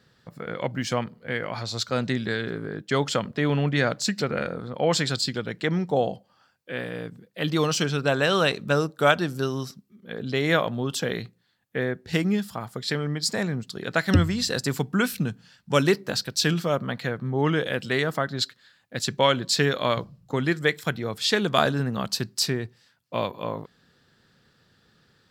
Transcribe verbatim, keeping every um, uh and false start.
oplyse om, øh, og har så skrevet en del øh, jokes om. Det er jo nogle af de her artikler, der, oversigtsartikler, der gennemgår øh, alle de undersøgelser, der er lavet af, hvad gør det ved øh, læger at modtage øh, penge fra for eksempel medicinalindustri. Og der kan man jo vise, at altså, det er forbløffende, hvor lidt der skal til, for at man kan måle, at læger faktisk er tilbøjelige til at gå lidt væk fra de officielle vejledninger til, til at, at